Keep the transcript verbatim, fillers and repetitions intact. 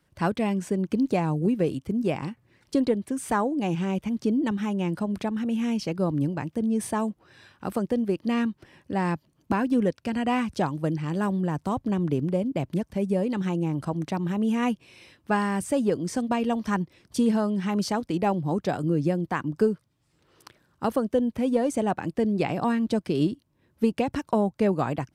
Thảo Trang xin kính chào quý vị thính giả. Chương trình thứ sáu ngày hai tháng chín năm hai nghìn không trăm hai mươi hai sẽ gồm những bản tin như sau. Ở phần tin Việt Nam là báo du lịch Canada chọn Vịnh Hạ Long là top năm điểm đến đẹp nhất thế giới năm hai nghìn không trăm hai mươi hai. Và xây dựng sân bay Long Thành chi hơn hai mươi sáu tỷ đồng hỗ trợ người dân tạm cư. Ở phần tin thế giới sẽ là bản tin giải oan cho khỉ. vê kép hát o kêu gọi đặt